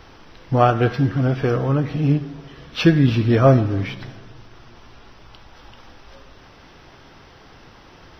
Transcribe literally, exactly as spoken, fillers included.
معرفی میکنه فرعون که این چه ویژگی هایی داشته.